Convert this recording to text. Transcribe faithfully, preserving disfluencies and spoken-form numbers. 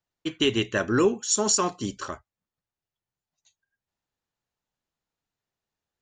La majorité des tableaux sont sans titre.